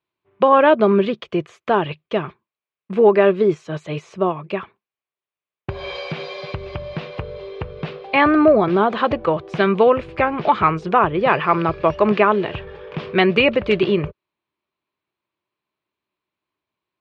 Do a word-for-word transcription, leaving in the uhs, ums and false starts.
Bara de riktigt starka vågar visa sig svaga. En månad hade gått sedan Wolfgang och hans vargar hamnat bakom galler. Men det betydde inte